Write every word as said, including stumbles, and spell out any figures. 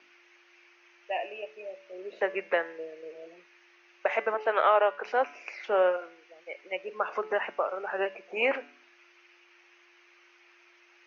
لا، ليا فيها كويسة جدا يعني. بحب مثلا اقرا قصص، آه، يعني نجيب محفوظ ده بحب اقرا له حاجات كتير.